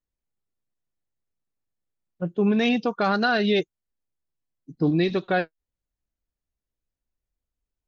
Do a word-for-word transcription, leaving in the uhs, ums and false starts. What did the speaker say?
तो तुमने ही तो कहा ना ये, तुमने ही तो कहा